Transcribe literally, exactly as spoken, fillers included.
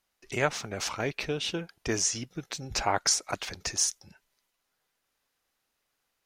Er von der Freikirche der Siebenten-Tags-Adventisten.